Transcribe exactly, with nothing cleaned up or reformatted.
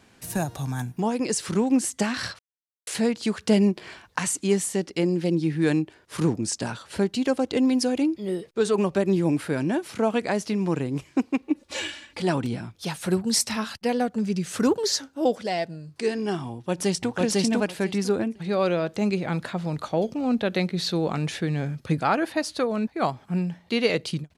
Vorpommern. Morgen ist Frugensdach. Fällt juch denn as erstet in, wenn je hören Frugensdach? Fällt die doch wat in, min Säuding? Nö. Bist auch noch bei den Jungen für, ne? Frorig als den Murring. Claudia. Ja, Frugensdach, da lauten wir die Frugens hochleben. Genau. Was sagst du, Christine, was fällt dir so in? Ja, da denke ich an Kaffee und Kauken und da denke ich so an schöne Brigadefeste und ja, an D D R-Tine.